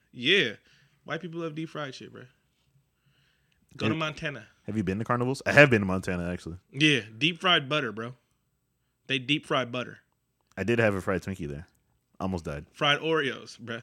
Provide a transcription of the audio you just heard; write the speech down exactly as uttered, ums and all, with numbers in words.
Yeah. White people love deep fried shit, bro. Go have, to Montana. Have you been to carnivals? I have been to Montana, actually. Yeah. Deep fried butter, bro. They deep fried butter. I did have a fried Twinkie there. Almost died. Fried Oreos, bro.